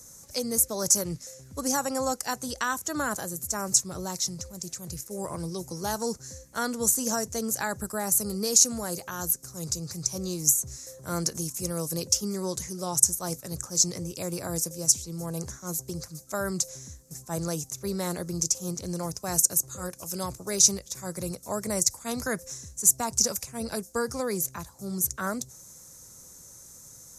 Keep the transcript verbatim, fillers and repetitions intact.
In this bulletin, we'll be having a look at the aftermath as it stands from election twenty twenty-four on a local level, and we'll see how things are progressing nationwide as counting continues. And the funeral of an eighteen-year-old who lost his life in a collision in the early hours of yesterday morning has been confirmed. And finally, three men are being detained in the northwest as part of an operation targeting an organised crime group suspected of carrying out burglaries at homes and